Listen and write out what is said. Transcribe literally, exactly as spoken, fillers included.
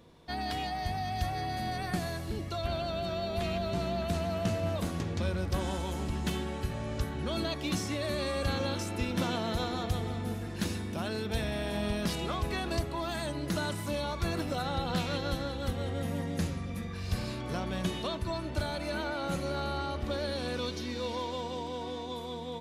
Perdón, no la quisiera lastimar. Tal vez lo que me cuenta sea verdad. Lamento contrariarla, pero yo